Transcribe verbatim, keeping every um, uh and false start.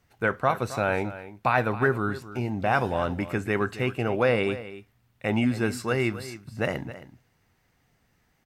They're prophesying by the rivers in Babylon because they were taken away and used as slaves then.